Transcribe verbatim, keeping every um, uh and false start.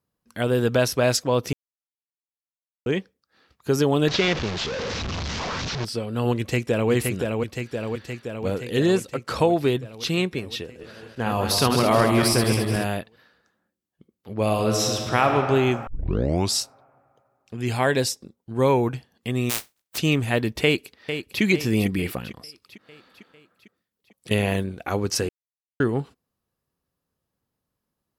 Are they the best basketball team? Because they won the championship. So no one can take that away from that away. Take that away. Take that away. But it is a COVID championship. Now, some would argue saying that, well, this is probably the hardest road any team had to take to get to the N B A Finals. And I would say true.